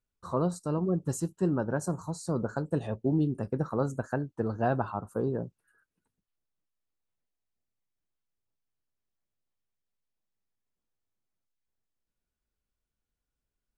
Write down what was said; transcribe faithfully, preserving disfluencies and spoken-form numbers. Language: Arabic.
خلاص طالما انت سبت المدرسة الخاصة ودخلت الحكومي، انت كده خلاص دخلت الغابة حرفيا.